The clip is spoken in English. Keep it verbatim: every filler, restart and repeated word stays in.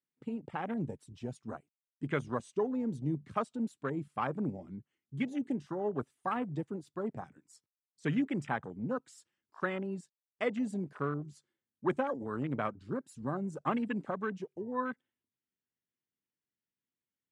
paint pattern that's just right. Because Rust-Oleum's new Custom Spray five in one gives you control with five different spray patterns. So you can tackle nooks, crannies, edges, and curves without worrying about drips, runs, uneven coverage, or